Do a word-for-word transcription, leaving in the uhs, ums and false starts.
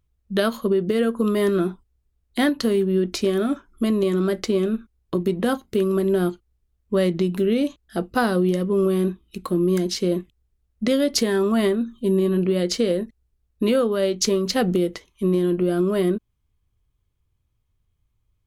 dok obibedo kumeno ento i wi otyeno me nino matin obidok piny manok wa i digri apar wiye abongwen i kom mia acel. Diki ceng angwen i nino dwe acel niyo wa i ceng cabit i nino dwe angwen